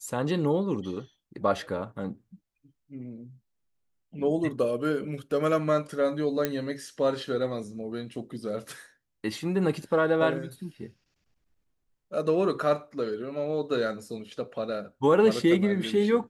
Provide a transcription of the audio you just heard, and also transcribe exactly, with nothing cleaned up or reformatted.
Sence ne olurdu başka? Hani Hmm. Ne olurdu abi? Muhtemelen ben Trendyol'dan yemek sipariş veremezdim. O beni çok üzerdi. e şimdi nakit parayla Hani vermiyorsun ki. ha, doğru kartla veriyorum ama o da yani sonuçta para. Bu arada Para şey gibi bir temelli bir şey şey. yok